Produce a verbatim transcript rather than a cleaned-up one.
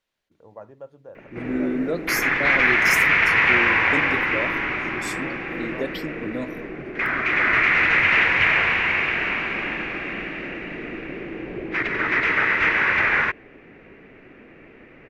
وبعدين بقى بتبدأ الأحداث بقى Le إيه. Lot sépare le district de Bendekbar au sud et d'Apin au nord.